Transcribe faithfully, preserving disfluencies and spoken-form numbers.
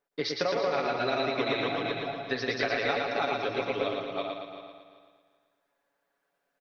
Es troba a l'Atlàntic oriental, des de Kattegat a Portugal.